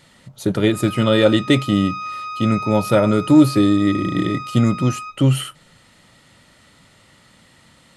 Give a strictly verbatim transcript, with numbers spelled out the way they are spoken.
C'est ré- c'est une réalité qui, qui nous concerne tous et qui nous touche tous.